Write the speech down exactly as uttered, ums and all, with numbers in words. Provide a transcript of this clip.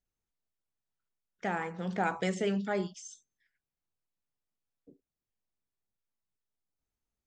Tá, então tá. Pensa em um país.